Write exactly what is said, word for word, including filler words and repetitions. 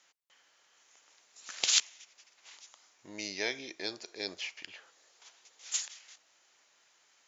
мияги энд эндшпиль